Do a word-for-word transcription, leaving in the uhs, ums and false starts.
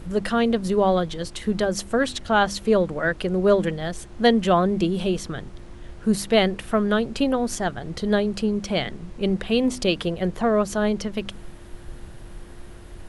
the kind of zoologist who does first-class fieldwork in the wilderness than John D. Haseman, who spent from nineteen oh seven to nineteen ten in painstaking and thorough scientific